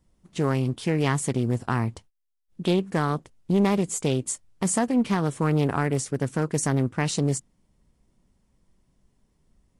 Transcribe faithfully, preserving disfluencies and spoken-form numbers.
Joy and curiosity with art. Gabe Galt, United States, a Southern Californian artist with a focus on Impressionist